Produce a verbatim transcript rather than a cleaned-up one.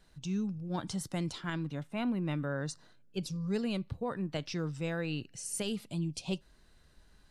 do want to spend time with your family members, it's really important that you're very safe and you take